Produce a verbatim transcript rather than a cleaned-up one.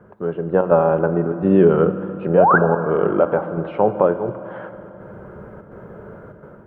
Euh, j'aime bien la, la mélodie, euh, j'aime bien comment euh, la personne chante par exemple.